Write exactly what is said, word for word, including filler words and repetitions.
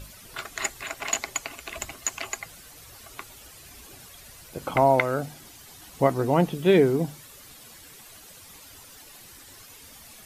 the collar. What we're going to do